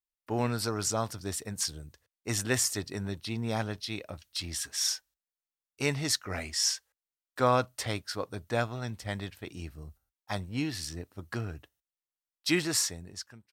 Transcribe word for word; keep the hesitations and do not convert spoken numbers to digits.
born as a result of this incident, is listed in the genealogy of Jesus. In his grace, God takes what the devil intended for evil and uses it for good. Judah's sin is controlled.